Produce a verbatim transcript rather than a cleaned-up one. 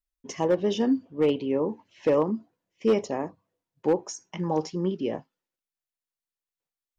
television, radio, film, theatre, books and multimedia.